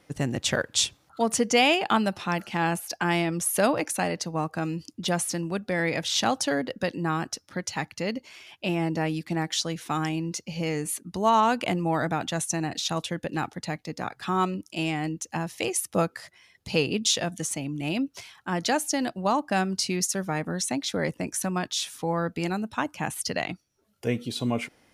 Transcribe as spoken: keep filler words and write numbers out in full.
within the church. Well, today on the podcast, I am so excited to welcome Justin Woodbury of Sheltered But Not Protected. And uh, you can actually find his blog and more about Justin at sheltered but not protected dot com and a Facebook page of the same name. Uh, Justin, welcome to Survivor Sanctuary. Thanks so much for being on the podcast today. Thank you so much.